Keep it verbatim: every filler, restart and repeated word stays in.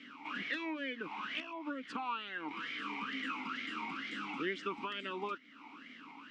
in overtime. Here's the final look